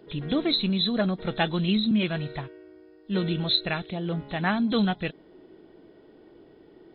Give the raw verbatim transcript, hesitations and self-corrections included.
dove si misurano protagonismi e vanità. Lo dimostrate allontanando una persona